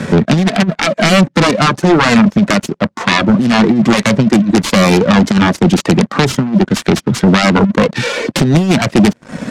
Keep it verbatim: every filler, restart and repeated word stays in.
I mean, and I, I, but I, I'll tell you why I don't think that's a problem. You know, like, I think that you could say, oh, Jon also just take it personally because Facebook's a rival. But to me, I think if